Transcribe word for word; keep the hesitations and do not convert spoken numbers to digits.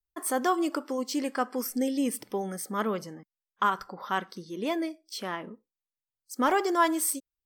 От садовника получили капустный лист, полный смородины, а от кухарки Елены – чаю. Смородину они съели,